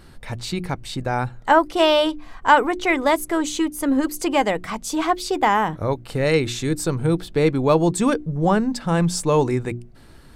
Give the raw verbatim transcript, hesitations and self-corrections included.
같이 갑시다. Okay. Uh, Richard, let's go shoot some hoops together. 같이 합시다. Okay, shoot some hoops, baby. Well, we'll do it one time slowly. The